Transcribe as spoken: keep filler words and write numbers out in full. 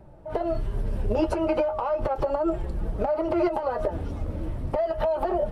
Митингіде айтатынын мәлімдеген болатын. Дәл қазір